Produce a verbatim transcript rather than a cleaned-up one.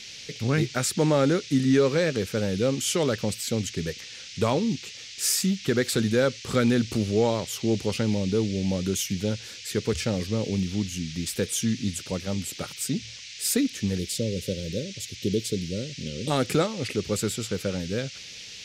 Oui. Et à ce moment-là, il y aurait un référendum sur la Constitution du Québec. Donc, si Québec solidaire prenait le pouvoir, soit au prochain mandat ou au mandat suivant, s'il n'y a pas de changement au niveau du, des statuts et du programme du parti, c'est une élection référendaire, parce que Québec solidaire oui. enclenche le processus référendaire.